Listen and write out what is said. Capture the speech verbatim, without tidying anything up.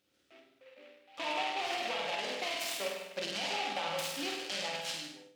Como puedes guardar el texto, primero damos clic en Archivo.